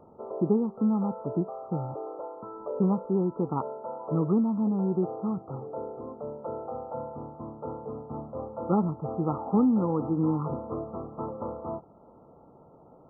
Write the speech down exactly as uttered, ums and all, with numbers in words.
秀吉の町備中、東へ行けば信長のいる京都へ。我が敵は本能寺にある。